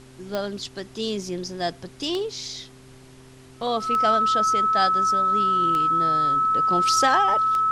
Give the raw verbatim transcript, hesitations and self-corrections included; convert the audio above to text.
levávamos patins, íamos andar de patins, ou ficávamos só sentadas ali na, a conversar.